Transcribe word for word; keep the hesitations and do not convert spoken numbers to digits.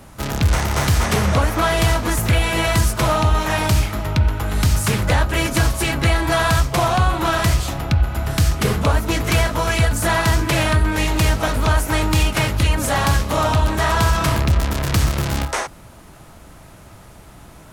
Любовь моя быстрее скорой всегда придет тебе на помощь. Любовь не требует замены, не подвластна никаким законам.